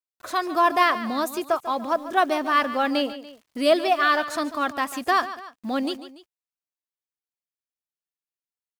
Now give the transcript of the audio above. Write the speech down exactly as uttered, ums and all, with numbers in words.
आरक्षण गर्दा मसित अभद्र व्यवहार गर्ने रेलवे आरक्षणकर्तासित म नि